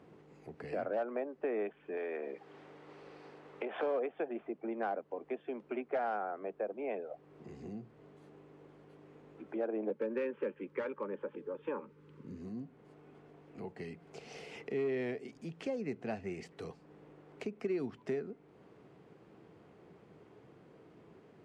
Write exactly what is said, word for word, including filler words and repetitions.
Okay. O sea, realmente es eh, eso eso es disciplinar, porque eso implica meter miedo. Uh-huh. Y pierde independencia el fiscal con esa situación. Uh-huh. Ok. Eh, ¿Y qué hay detrás de esto? ¿Qué cree usted